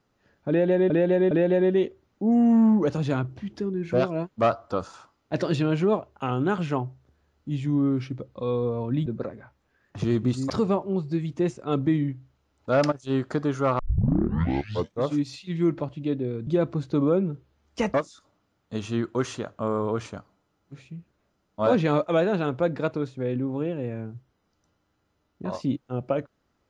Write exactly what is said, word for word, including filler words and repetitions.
Allez, allez, allez, allez, allez, allez, allez, allez. Ouh, attends, j'ai un putain de joueur là. Bah, tof. Attends, j'ai un joueur à un argent. Il joue, euh, je sais pas, euh, en Ligue de Braga. J'ai quatre-vingt-onze de vitesse, un B U. Ouais, moi j'ai eu que des joueurs à... J'ai eu Silvio, le portugais de Liga Postobon. quatre. Et j'ai eu Oshia. Euh, Oshia. Oshia. Ouais. Oh, j'ai un... Ah bah là, j'ai un pack gratos. Tu vas aller l'ouvrir et... Euh... Merci, oh. Un pack.